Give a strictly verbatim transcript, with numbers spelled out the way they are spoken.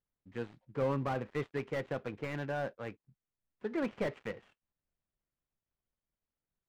just going by the fish they catch up in Canada, like, they're going to catch fish.